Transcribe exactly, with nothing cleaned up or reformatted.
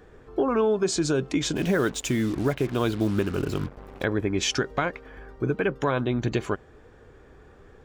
All in all, this is a decent adherence to recognisable minimalism. Everything is stripped back, with a bit of branding to differentiate.